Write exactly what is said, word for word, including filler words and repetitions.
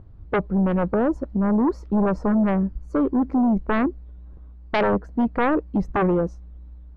Por primera vez, la luz y la sombra se utilizan para explicar historias.